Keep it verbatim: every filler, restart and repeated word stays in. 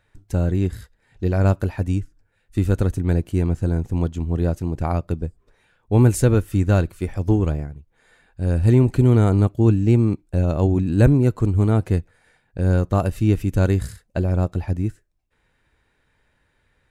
تاريخ للعراق الحديث في فترة الملكية مثلا ثم الجمهوريات المتعاقبة، وما السبب في ذلك في حضوره؟ يعني هل يمكننا أن نقول لم أو لم يكن هناك طائفية في تاريخ العراق الحديث؟